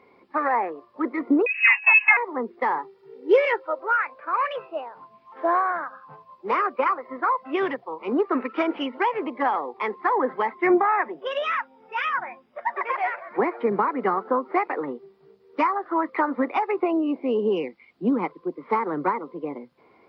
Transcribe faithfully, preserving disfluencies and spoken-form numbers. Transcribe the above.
Hooray. With this neat traveling stuff. Beautiful blonde ponytail. Ah. Now Dallas is all beautiful, and you can pretend she's ready to go. And so is Western Barbie. Giddy up, Dallas. Western Barbie dolls sold separately. Dallas Horse comes with everything you see here. You have to put the saddle and bridle together.